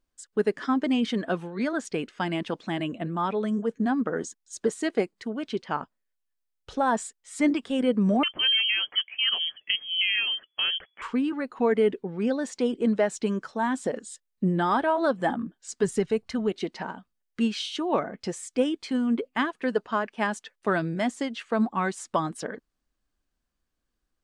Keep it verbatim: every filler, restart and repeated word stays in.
with a combination of real estate financial planning and modeling with numbers specific to Wichita, plus syndicated more pre-recorded real estate investing classes, not all of them specific to Wichita. Be sure to stay tuned after the podcast for a message from our sponsor.